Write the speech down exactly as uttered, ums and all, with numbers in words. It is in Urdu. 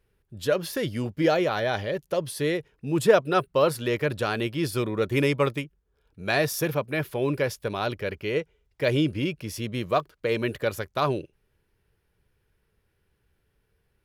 جب سے یو پی آئی آیا ہے تب سے مجھے اپنا پرس لے کر جانے کی ضرورت ہی نہیں پڑتی۔ میں صرف اپنے فون کا استعمال کر کے کہیں بھی کسی بھی وقت پیمنٹ کر سکتا ہوں۔